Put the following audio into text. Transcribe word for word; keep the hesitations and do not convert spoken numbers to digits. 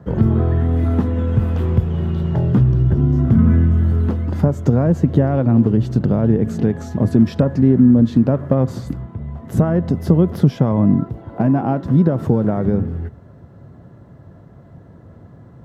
Fast dreißig Jahre lang berichtet Radio X-Lex aus dem Stadtleben Mönchengladbachs. Zeit, zurückzuschauen. Eine Art Wiedervorlage.